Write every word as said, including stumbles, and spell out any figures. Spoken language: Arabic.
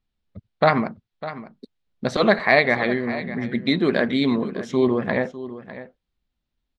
فاهمك فاهمك. بس اقول لك حاجه يا حبيبي، مش بالجديد والقديم والاصول والحاجات.